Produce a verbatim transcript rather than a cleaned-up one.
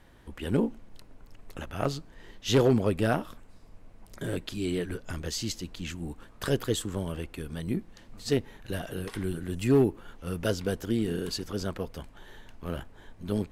au piano, à la base, Jérôme Regard, euh, qui est le, un bassiste et qui joue très très souvent avec euh, Manu. Tu sais, la, le, le duo euh, basse-batterie, euh, c'est très important. Voilà. Donc